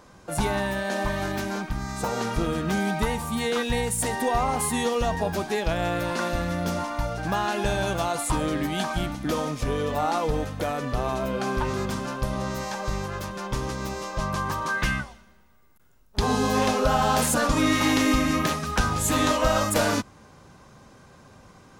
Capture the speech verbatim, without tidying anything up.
Sont venus défier les Sétois sur leur propre terrain. Malheur à celui qui plongera au canal. Pour la Saint-Louis, sur leur terrain.